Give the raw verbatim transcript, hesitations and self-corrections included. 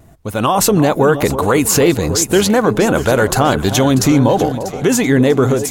With an awesome network and great savings, there's never been a better time to join T-Mobile. Visit your neighborhood